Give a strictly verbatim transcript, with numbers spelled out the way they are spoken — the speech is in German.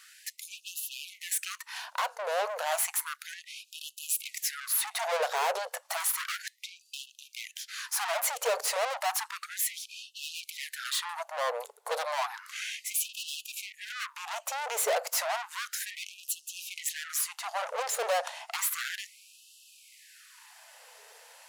Ab morgen, dreißigsten April, geht die Aktion Südtirol radelt, teste acht G E-E-Werk. So nennt sich die Aktion und dazu begrüße ich die schönen guten Morgen. Guten Morgen. Sie sehen die E-Mobility. Diese Aktion wird von der Initiative des Landes Südtirol und von der S T A